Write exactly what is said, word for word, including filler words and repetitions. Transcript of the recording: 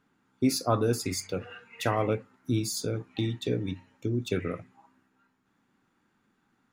His other sister, Charlotte, is a teacher with two children.